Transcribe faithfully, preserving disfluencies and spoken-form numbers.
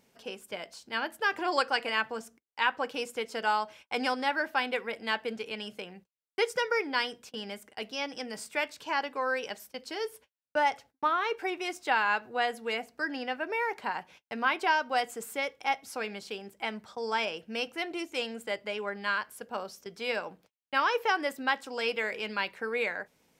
K-stitch. Now it's not going to look like an applique stitch at all, and you'll never find it written up into anything. Stitch number nineteen is again in the stretch category of stitches, but my previous job was with Bernina of America, and my job was to sit at sewing machines and play, make them do things that they were not supposed to do. Now I found this much later in my career.